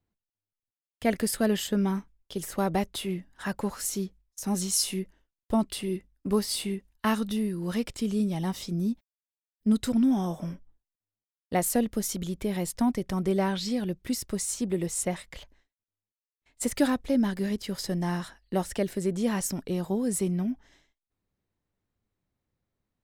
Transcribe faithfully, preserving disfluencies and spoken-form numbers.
Quel que soit le chemin, qu'il soit battu, raccourci, sans issue, pentu, bossu, ardu ou rectiligne à l'infini, nous tournons en rond. La seule possibilité restante étant d'élargir le plus possible le cercle. C'est ce que rappelait Marguerite Yourcenar lorsqu'elle faisait dire à son héros, Zénon,